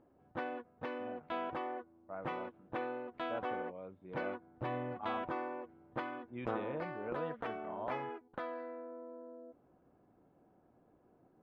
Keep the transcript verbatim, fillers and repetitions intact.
Yeah. Private lessons. That's what it was, yeah. Um, you did? Really? For golf?